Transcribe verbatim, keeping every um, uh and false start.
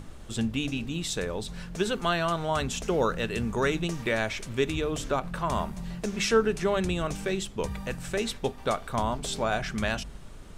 and D V D sales, visit my online store at engraving dash videos dot com and be sure to join me on Facebook at facebook dot com slash master